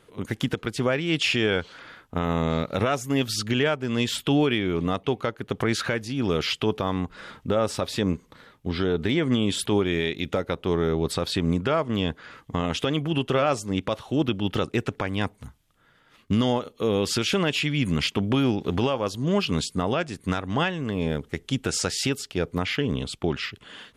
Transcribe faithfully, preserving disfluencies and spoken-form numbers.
какие-то противоречия, разные взгляды на историю, на то, как это происходило, что там, да, совсем уже древняя история и та, которая вот совсем недавняя, что они будут разные, и подходы будут разные, это понятно. Но совершенно очевидно, что был, была возможность наладить нормальные какие-то соседские отношения с Польшей.